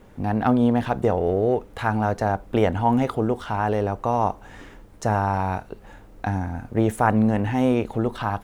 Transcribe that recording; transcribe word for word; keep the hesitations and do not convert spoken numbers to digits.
งั้นเอางี้ไหมครับเดี๋ยวทางเราจะเปลี่ยนห้องให้คุณลูกค้าเลยแล้วก็จะรีฟันเงินให้คุณลูกค้า